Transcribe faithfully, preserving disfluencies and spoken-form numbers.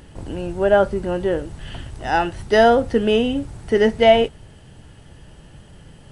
I mean, what else he's gonna do? Um, still, to me, to this day,